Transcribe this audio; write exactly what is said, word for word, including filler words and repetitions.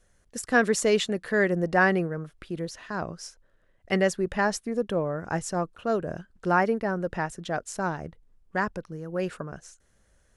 This conversation occurred in the dining room of Peter's house, and as we passed through the door, I saw Clodagh gliding down the passage outside, rapidly away from us.